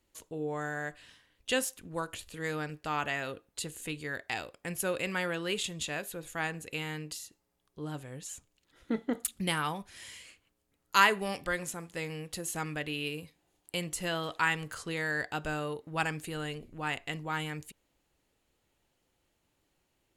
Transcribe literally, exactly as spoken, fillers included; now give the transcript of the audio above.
or just worked through and thought out to figure out. And so in my relationships with friends and lovers now, I won't bring something to somebody until I'm clear about what I'm feeling, why and why I'm feeling.